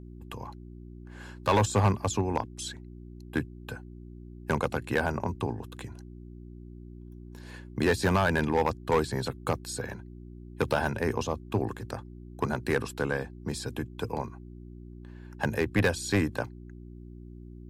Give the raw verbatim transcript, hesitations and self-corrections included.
tuttua. Talossahan asuu lapsi, tyttö, jonka takia hän on tullutkin. Mies ja nainen luovat toisiinsa katseen, jota hän ei osaa tulkita, kun hän tiedustelee, missä tyttö on. Hän ei pidä siitä,